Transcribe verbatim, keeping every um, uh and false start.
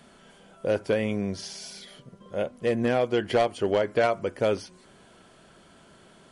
uh, things, uh, and now their jobs are wiped out because